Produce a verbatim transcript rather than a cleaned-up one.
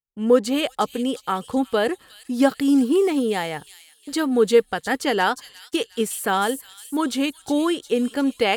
مجھے اپنی آنکھوں پر یقین ہی نہیں آیا جب مجھے پتہ چلا کہ اس سال مجھے کوئی انکم ٹیکس